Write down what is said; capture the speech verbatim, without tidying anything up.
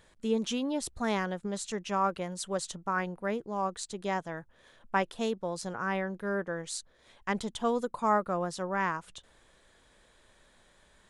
The ingenious plan of Mister Joggins was to bind great logs together by cables and iron girders, and to tow the cargo as a raft.